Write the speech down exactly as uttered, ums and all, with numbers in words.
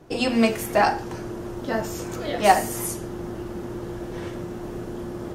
You mixed up. Yes. Yes. Yes.